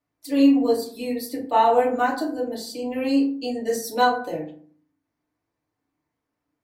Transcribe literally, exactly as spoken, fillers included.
Stream was used to power much of the machinery in the smelter.